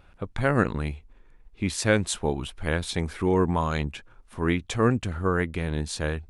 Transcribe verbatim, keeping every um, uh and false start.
Apparently, he sensed what was passing through her mind, for he turned to her again and said,